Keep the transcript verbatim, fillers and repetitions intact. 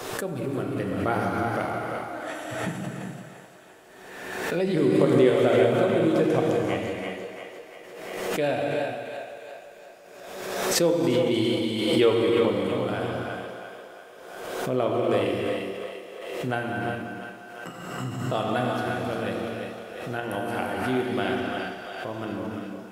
ก็ไม่รู้มันเป็นบ้าหรือเปล่าแล้วอยู่คนเดียวเราก็ไม่รู้จะทำยังไงก็โชคดีโยมโยมเข้ามาเพราะเราก็เลยนั่งตอนนั่งขาก็เลยนั่งเอาขายืดมาเพราะมัน